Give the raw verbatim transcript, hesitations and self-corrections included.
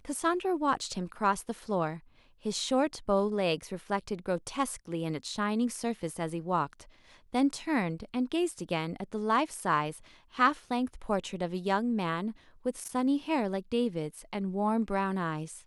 Cassandra watched him cross the floor. His short bow legs reflected grotesquely in its shining surface as he walked, then turned and gazed again at the life-size, half-length portrait of a young man with sunny hair like David's and warm brown eyes.